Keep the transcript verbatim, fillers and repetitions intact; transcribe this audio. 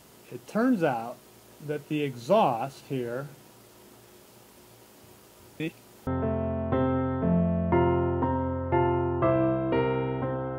it turns out that the exhaust here